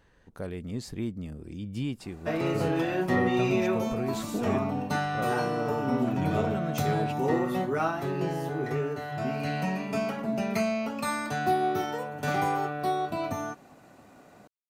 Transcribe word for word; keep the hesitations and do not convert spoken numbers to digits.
поколения среднего, и дети, вот, к тому, что происходит, невольно начинаешь.